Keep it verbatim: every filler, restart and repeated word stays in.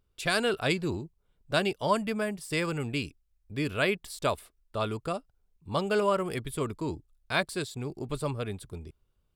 Channel ఐదు దాని on demand సేవ నుండి ది రైట్ స్టఫ్ తాలూకా మంగళవారం ఎపిసోడ్కు యాక్సెస్ను ఉపసంహరించుకుంది.